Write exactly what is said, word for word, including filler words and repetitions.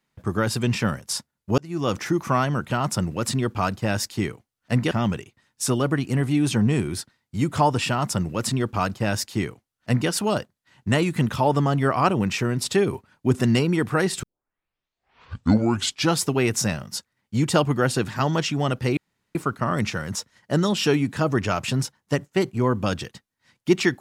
Progressive Insurance. Whether you love true crime or counts on what's in your podcast queue. And get comedy, celebrity interviews, or news, you call the shots on what's in your podcast queue. And guess what? Now you can call them on your auto insurance too with the Name Your Price tool. It works just the way it sounds. You tell Progressive how much you want to pay for car insurance, and they'll show you coverage options that fit your budget. Get your